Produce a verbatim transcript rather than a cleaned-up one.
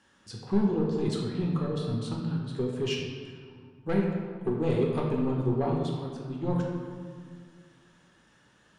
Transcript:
It's a queer little place where he and Garlstone sometimes go fishing, right away up in one of the wildest parts of the Yorkshire.